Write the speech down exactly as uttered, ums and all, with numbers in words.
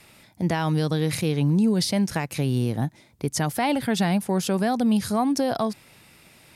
En daarom wil de regering nieuwe centra creëren. Dit zou veiliger zijn voor zowel de migranten als